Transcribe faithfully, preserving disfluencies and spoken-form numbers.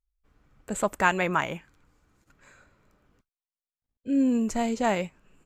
ประสบการณ์ใหม่ๆอืมใช่ใช่